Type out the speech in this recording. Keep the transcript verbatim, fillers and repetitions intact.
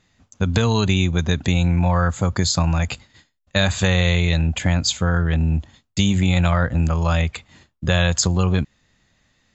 ability with it being more focused on like F A and transfer and DeviantArt and the like, that it's a little bit